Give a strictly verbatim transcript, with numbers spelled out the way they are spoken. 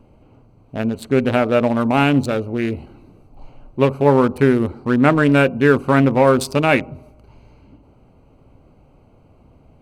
And it's good to have that on our minds as we look forward to remembering that dear friend of ours tonight.